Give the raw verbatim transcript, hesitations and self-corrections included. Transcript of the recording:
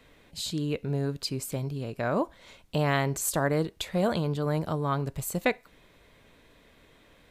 She moved to San Diego and started trail angeling along the Pacific.